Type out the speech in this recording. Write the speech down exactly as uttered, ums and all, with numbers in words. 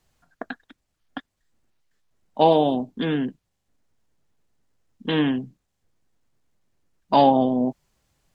어, 음, 음, 어.